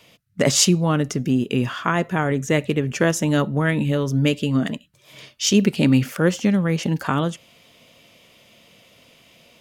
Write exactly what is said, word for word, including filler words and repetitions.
that she wanted to be a high-powered executive, dressing up, wearing heels, making money. She became a first-generation college